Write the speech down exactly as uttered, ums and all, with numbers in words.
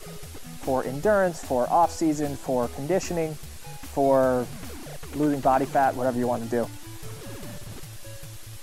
for endurance, for off-season, for conditioning, for losing body fat, whatever you want to do.